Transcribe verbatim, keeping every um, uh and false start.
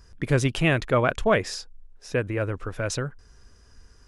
"Because he can't go at twice," said the other professor.